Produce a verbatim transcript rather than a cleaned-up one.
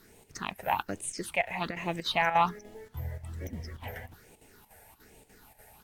time for that. Let's just get her to have a shower.